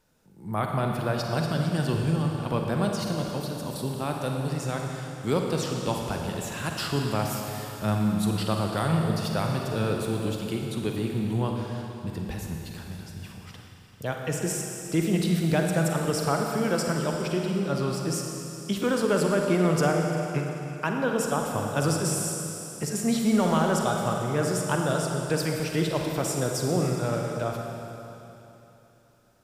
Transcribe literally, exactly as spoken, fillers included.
mag man vielleicht manchmal nicht mehr so hören, aber wenn man sich dann mal draufsetzt auf so ein Rad, dann muss ich sagen, wirkt das schon doch bei mir. Es hat schon was, ähm, so ein starrer Gang und sich damit äh, so durch die Gegend zu bewegen, nur mit den Pässen, ich kann mir das nicht vorstellen. Ja, es ist definitiv ein ganz, ganz anderes Fahrgefühl, das kann ich auch bestätigen. Also es ist, ich würde sogar so weit gehen und sagen, ein anderes Radfahren. Also es ist Es ist nicht wie normales Radfahren, es ist anders und deswegen verstehe ich auch die Faszination äh, da,